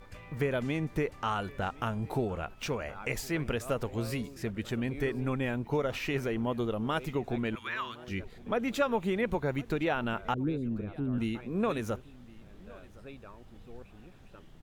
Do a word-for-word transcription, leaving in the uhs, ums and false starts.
veramente alta ancora, cioè è sempre stato così, semplicemente non è ancora scesa in modo drammatico come lo è oggi, ma diciamo che in epoca vittoriana a Londra, quindi non esattamente